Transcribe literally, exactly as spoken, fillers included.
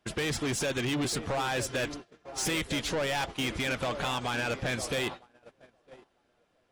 basically said that he was surprised that safety Troy Apke at the N F L Combine out of Penn State